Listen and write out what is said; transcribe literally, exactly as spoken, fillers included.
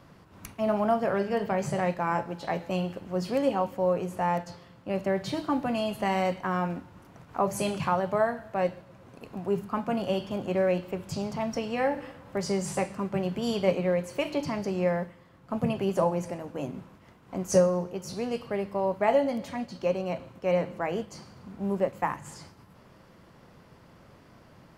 you know, one of the early advice that I got, which I think was really helpful, is that, you know, if there are two companies that um, of same caliber, but if company A can iterate fifteen times a year versus company B that iterates fifty times a year, company B is always going to win. And so it's really critical, rather than trying to getting it, get it right, move it fast.